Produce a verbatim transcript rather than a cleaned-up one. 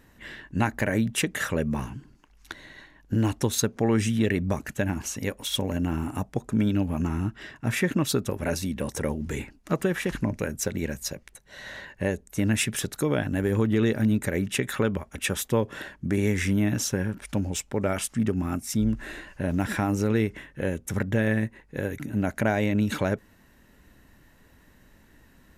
na krajíček chleba. Na to se položí ryba, která je osolená a pokmínovaná a všechno se to vrazí do trouby. A to je všechno, to je celý recept. Ti naši předkové nevyhodili ani krajíček chleba a často běžně se v tom hospodářství domácím nacházeli tvrdé nakrájený chléb.